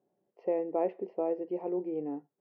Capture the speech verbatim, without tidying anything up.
zählen beispielsweise die Halogene